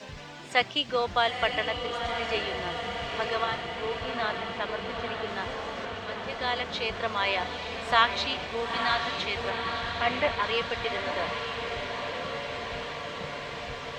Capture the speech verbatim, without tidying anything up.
സഖി ഗോപാൽ പട്ടണത്തിൽ സ്ഥിതി ചെയ്യുന്ന ഭഗവാൻ ഗോപിനാഥൻ സമർപ്പിച്ചിരിക്കുന്ന മധ്യകാല ക്ഷേത്രമായ സാക്ഷി ഗോപിനാഥ ക്ഷേത്രം പണ്ട് അറിയപ്പെട്ടിരുന്നത്